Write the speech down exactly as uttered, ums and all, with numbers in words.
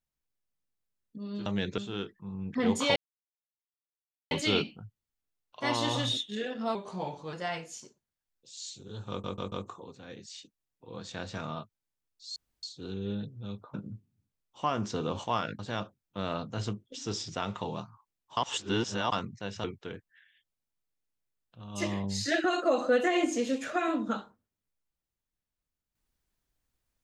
上面都嗯，是嗯有口很接字近，但是是啊，十和口合在一起。十和和和和口在一起。我想想啊，十和口，患者的患好像呃，但是是十张口啊，好十十要换在上面对。这嗯、十和口合在一起是串吗？